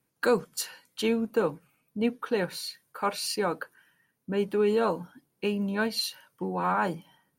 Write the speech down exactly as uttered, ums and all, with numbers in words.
Gowt, jiwdo, niwclews, corsiog, meudwyol, einioes, bwâu.